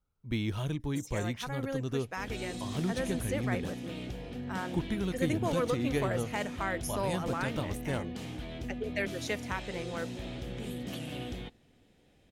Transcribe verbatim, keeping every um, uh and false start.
ബീഹാറിൽ പോയി പരീക്ഷ നടത്തുന്നത് ആലോചിക്കാൻ കഴിയുന്നില്ല. കുട്ടികളൊക്കെ എന്താ ചെയ്യുക എന്ന് പറയാൻ പറ്റാത്ത അവസ്ഥയാണ്.